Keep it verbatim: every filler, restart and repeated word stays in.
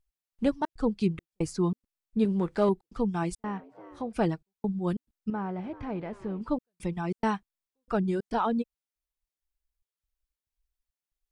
Nước mắt không kìm được chảy xuống, nhưng một câu cũng không nói ra. Không phải là cô không muốn, mà là hết thảy đã sớm không phải nói ra. Còn nhớ rõ những